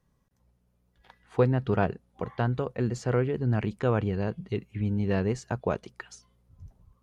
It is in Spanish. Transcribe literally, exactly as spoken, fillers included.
Fue natural, por tanto, el desarrollo de una rica variedad de divinidades acuáticas.